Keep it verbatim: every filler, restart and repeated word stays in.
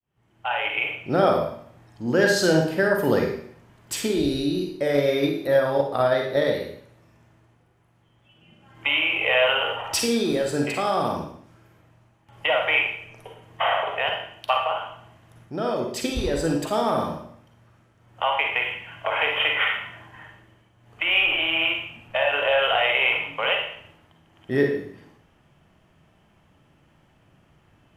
I. No. Listen carefully. T A L I A. B L. T as in Tom. Yeah, B. Yeah, Papa. No, T as in Tom. Okay, T. All right, T E L L I A, correct? It.